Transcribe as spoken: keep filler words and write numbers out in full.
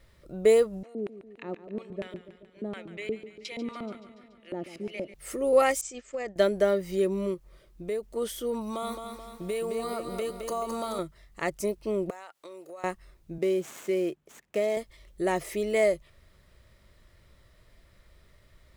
bebu, agunda, na becema, lafilé. Fluasi fue dandan viemu, bekusuma, bewan, bekoma, atinkungba, ngwa, bese, ske, lafilé.